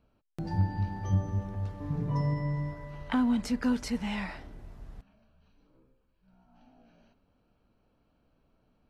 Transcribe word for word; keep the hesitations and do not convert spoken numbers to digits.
I want to go to there.